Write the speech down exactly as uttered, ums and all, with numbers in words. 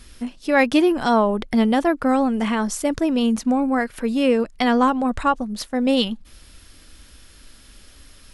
You are getting old, and another girl in the house simply means more work for you and a lot more problems for me.